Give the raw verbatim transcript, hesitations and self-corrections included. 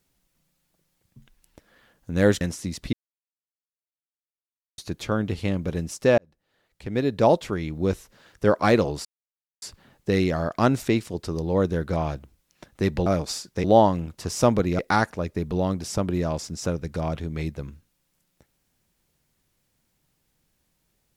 And there's against these people to turn to him, but instead commit adultery with their idols. They are unfaithful to the Lord their God. They belong to somebody else, act like they belong to somebody else instead of the God who made them.